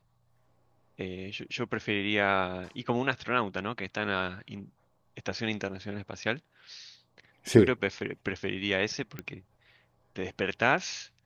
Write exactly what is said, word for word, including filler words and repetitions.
Eh, yo, yo preferiría, y como un astronauta, ¿no? Que está en la in- Estación Internacional Espacial, yo creo Sí, que prefer- preferiría ese porque te despertás.